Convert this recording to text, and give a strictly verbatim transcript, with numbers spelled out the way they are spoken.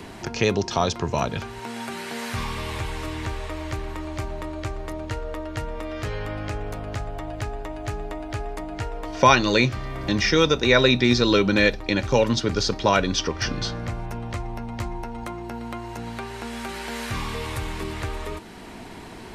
The cable ties provided. Finally, ensure that the L E Ds illuminate in accordance with the supplied instructions.